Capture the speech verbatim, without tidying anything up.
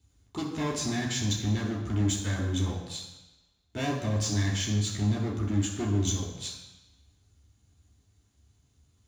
Good thoughts and actions can never produce bad results. Bad thoughts and actions can never produce good results.